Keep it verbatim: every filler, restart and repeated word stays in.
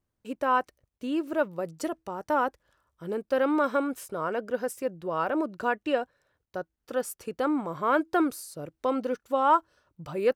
हितात् तीव्रवज्रपातात् अनन्तरं अहं स्नानगृहस्य द्वारम् उद्घाट्य तत्र स्थितं महान्तं सर्पं दृष्ट्वा भयत्।